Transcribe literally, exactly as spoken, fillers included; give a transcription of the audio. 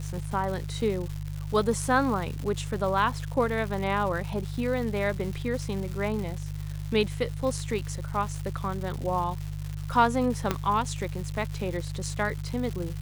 and silent too, while the sunlight, which for the last quarter of an hour had here and there been piercing the grayness, made fitful streaks across the convent wall, causing some awe-stricken spectators to start timidly